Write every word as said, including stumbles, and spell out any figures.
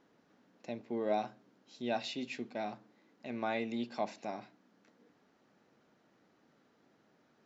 Tempura Hiyashi Chuka and Maili Kofta